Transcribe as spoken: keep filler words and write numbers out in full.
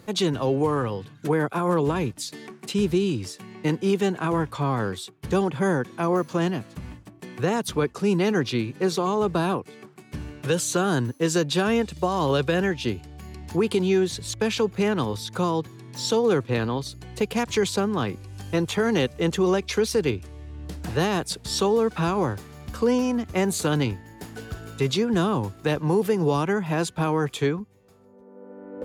Imagine a world where our lights, T Vs, and even our cars don't hurt our planet. That's what clean energy is all about. The sun is a giant ball of energy. We can use special panels called solar panels to capture sunlight and turn it into electricity. That's solar power, clean and sunny. Did you know that moving water has power too?